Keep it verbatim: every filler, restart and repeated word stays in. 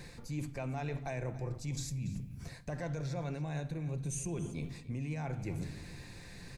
тів, каналів, аеропортів світу. Така держава не має отримувати сотні мільярдів